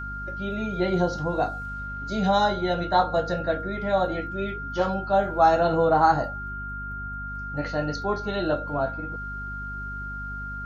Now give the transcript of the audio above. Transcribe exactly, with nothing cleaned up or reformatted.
कीली यही हश्र होगा। जी हाँ, ये अमिताभ बच्चन का ट्वीट है और ये ट्वीट जमकर वायरल हो रहा है। नेक्स्ट नाइन स्पोर्ट्स के लिए लव कुमार की रिपोर्ट।